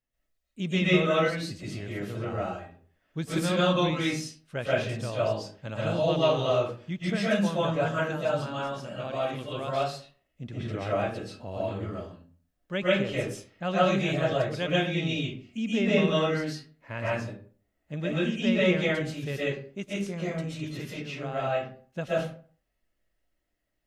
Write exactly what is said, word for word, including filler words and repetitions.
eBay Motors is here for the ride. With, With some elbow grease, fresh, fresh installs, installs, and a whole, and a whole lot of love, you transformed one hundred thousand miles and a body full of rust into, into a drive that's all your own. Brake, Brake kits, L E D headlights, whatever, whatever you need, eBay, eBay Motors has it. And with, with eBay, eBay Guaranteed Fit, it's, it's guaranteed to fit your ride the, the